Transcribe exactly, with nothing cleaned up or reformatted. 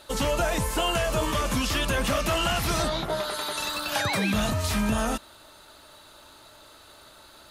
고맙지마